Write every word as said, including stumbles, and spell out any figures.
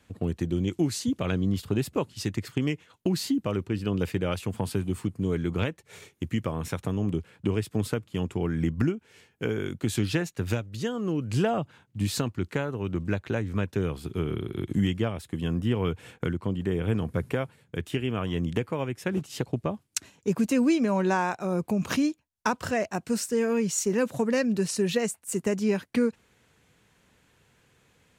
qui ont été données aussi par la ministre des Sports, qui s'est exprimée aussi par le président de la Fédération française de foot, Noël Le Graët, et puis par un certain nombre de, de responsables qui entourent les Bleus, euh, que ce geste va bien au-delà du simple cadre de Black Lives Matter, euh, eu égard à ce que vient de dire euh, le candidat R N en PACA, euh, Thierry Mariani. D'accord avec ça, Laetitia Kroupa ? Écoutez, oui, mais on l'a euh, compris après, a posteriori. C'est le problème de ce geste, c'est-à-dire que